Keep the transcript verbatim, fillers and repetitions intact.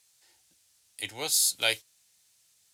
It was like